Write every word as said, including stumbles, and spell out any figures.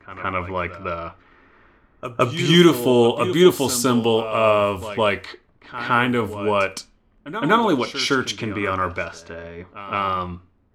kind of, kind of like, like the a beautiful, a beautiful, a beautiful symbol of like, like kind of what, and not, not only what church can be on our best day, um,